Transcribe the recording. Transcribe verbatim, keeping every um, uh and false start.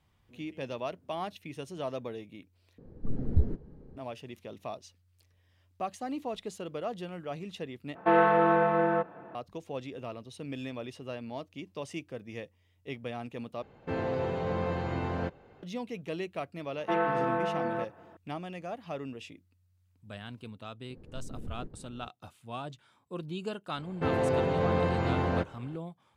की पैदावार पाँच फ़ीसद से ज़्यादा बढ़ेगी। नवाज शरीफ के अल्फाज। पाकिस्तानी फ़ौज के सरबराह जनरल राहील शरीफ ने रात को फ़ौजी अदालतों से मिलने वाली सज़ाए मौत की तौसीक कर दी है। एक बयान के मुताबिक फौजियों के गले काटने वाला एक मुजरिम भी शामिल है। नामानिगार हारून रशीद। बयान के मुताबिक दस अफराद मुसल्लह अफवाज और दीगर कानून नाफिज करने वाले इदारों पर हमलों